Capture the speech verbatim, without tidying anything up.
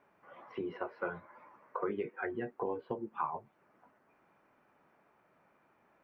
事實上佢亦係一個蘇跑